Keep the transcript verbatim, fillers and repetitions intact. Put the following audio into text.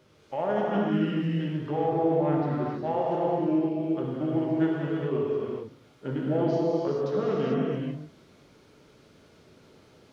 I believe in God Almighty, the Father of all and Lord of heaven and earth. And it was a turning